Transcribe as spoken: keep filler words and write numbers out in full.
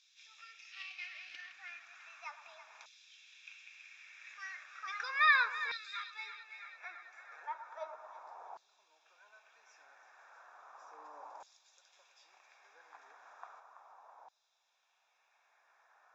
Mais comment on fait? On appelle... On appelle... On peut rien appeler, c'est chaque partie, les animaux.